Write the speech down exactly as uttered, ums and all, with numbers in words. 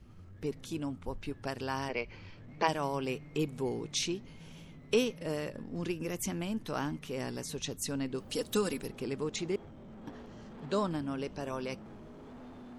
per chi non può più parlare, parole e voci, e eh, un ringraziamento anche all'Associazione Doppiatori, perché le voci del donano le parole a